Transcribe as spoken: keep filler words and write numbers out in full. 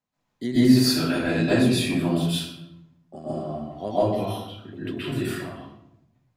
Il se révèle la nuit suivante en remporte le Tour des Flandres.